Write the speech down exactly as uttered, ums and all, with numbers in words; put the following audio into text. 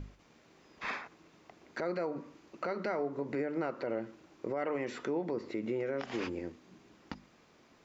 Когда у, когда у губернатора Воронежской области день рождения?